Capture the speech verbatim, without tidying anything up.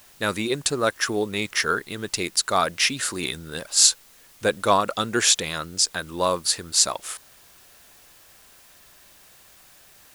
Now the intellectual nature imitates God chiefly in this, that God understands and loves himself.